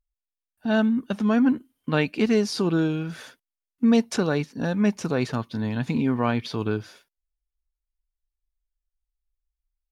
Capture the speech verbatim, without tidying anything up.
Um, at the moment, like it is sort of mid to late, uh, mid to late afternoon. I think you arrived sort of